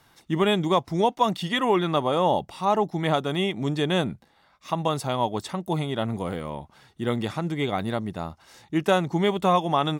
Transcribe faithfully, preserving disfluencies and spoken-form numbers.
이번엔 누가 붕어빵 기계를 올렸나 봐요. 바로 구매하더니 문제는 한 번 사용하고 창고 행위라는 거예요. 이런 게 한두 개가 아니랍니다. 일단 구매부터 하고 많은